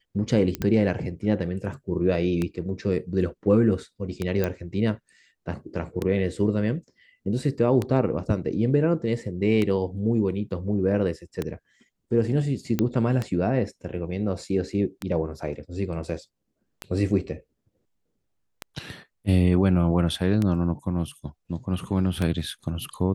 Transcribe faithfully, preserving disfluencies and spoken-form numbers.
mucha de la historia de la Argentina también transcurrió ahí, ¿viste? Mucho de, de los pueblos originarios de Argentina tras- transcurrió en el sur también. Entonces te va a gustar bastante. Y en verano tenés senderos muy bonitos, muy verdes, etcétera. Pero si no, si, si te gustan más las ciudades, te recomiendo sí o sí ir a Buenos Aires. No sé si conoces. No sé si fuiste. Eh, bueno, Buenos Aires no, no, no conozco. No conozco Buenos Aires. Conozco